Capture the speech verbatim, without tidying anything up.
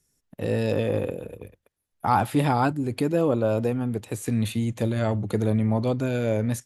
آه، ع- فيها عدل كده، ولا دايما بتحس ان في تلاعب وكده؟ لان الموضوع ده ناس